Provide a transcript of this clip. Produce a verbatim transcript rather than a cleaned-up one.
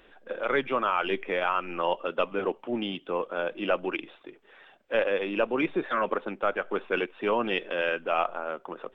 eh, regionali che hanno eh, davvero punito eh, i laburisti. Eh, I laburisti si erano presentati a queste elezioni eh, da, eh, come